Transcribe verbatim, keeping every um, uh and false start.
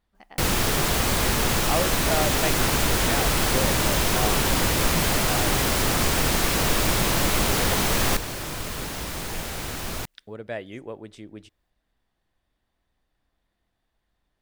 I was uh, thinking yeah, sure, but, um, uh, what about you? What would you would you?